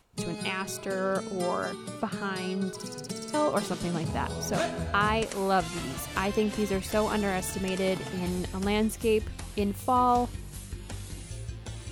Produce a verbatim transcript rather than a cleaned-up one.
to an aster or behind or something like that. So I love these. I think these are so underestimated in a landscape in fall.